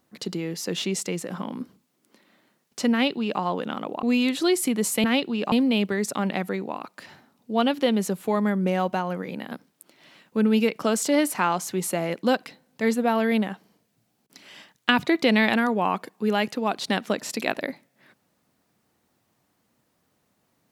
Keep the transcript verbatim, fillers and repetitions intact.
to do, so she stays at home. Tonight, we all went on a walk. We usually see the same night we all same neighbors on every walk. One of them is a former male ballerina. When we get close to his house, we say, "Look, there's a ballerina." After dinner and our walk, we like to watch Netflix together.